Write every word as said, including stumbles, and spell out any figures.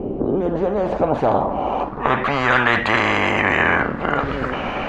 les jeunesses comme ça. Et puis on était...